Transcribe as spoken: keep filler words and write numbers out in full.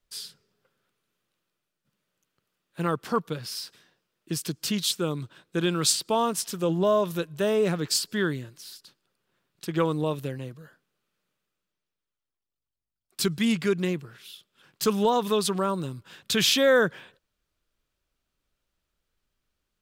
And our purpose is to teach them that in response to the love that they have experienced, to go and love their neighbor. To be good neighbors, to love those around them, to share